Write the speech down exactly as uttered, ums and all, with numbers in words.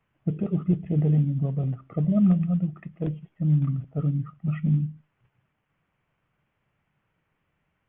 Во-первых, для преодоления глобальных проблем нам надо укреплять систему многосторонних отношений.